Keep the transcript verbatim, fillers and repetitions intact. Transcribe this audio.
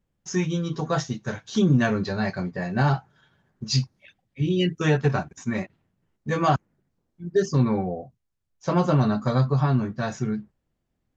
水銀に溶かしていったら金になるんじゃないかみたいな実験を延々とやってたんですね。で、まあ、で、その、様々な化学反応に対する